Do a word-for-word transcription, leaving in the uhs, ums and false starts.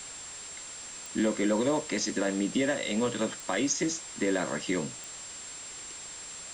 lo que logró que se transmitiera en otros países de la región.